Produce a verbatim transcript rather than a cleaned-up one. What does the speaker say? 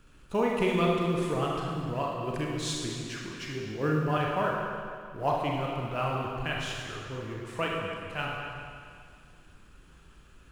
Toy came up to the front and brought with him a speech which he had learned by heart, walking up and down the pasture where he had frightened the cow.